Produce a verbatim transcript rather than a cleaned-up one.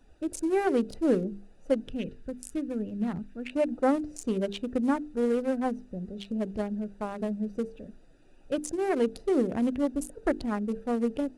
"It's nearly two," said Kate, but civilly enough, for she had grown to see that she could not bully her husband as she had done her father and her sister. "It's nearly two, and it will be supper time before we get